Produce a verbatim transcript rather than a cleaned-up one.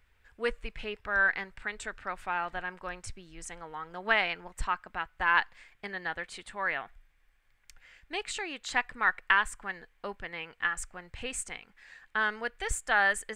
with the paper and printer profile that I'm going to be using along the way, and we'll talk about that in another tutorial. Make sure you check mark Ask When Opening, Ask When Pasting. Um, what this does is